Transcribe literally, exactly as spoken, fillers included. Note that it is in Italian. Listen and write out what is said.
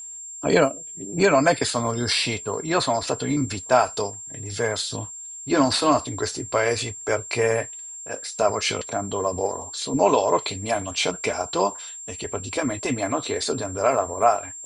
No, io, io non è che sono riuscito, io sono stato invitato, è diverso. Io non sono nato in questi paesi perché eh, stavo cercando lavoro, sono loro che mi hanno cercato e che praticamente mi hanno chiesto di andare a lavorare.